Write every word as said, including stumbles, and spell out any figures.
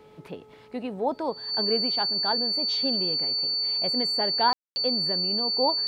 थे, क्योंकि वो तो अंग्रेजी शासनकाल में उनसे छीन लिए गए थे। ऐसे में सरकार इन जमीनों को